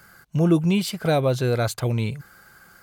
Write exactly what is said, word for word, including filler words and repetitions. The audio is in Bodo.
मुलुगनि सिख्रा बाजो राजथावनि